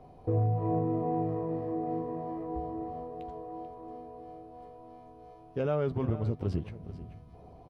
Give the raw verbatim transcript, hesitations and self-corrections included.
Y a la vez volvemos a tresillo.